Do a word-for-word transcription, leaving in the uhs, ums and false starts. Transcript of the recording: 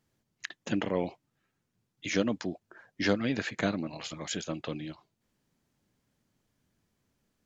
Tens raó. I jo no puc. Jo no he de ficar-me en els negocis d'Antonio.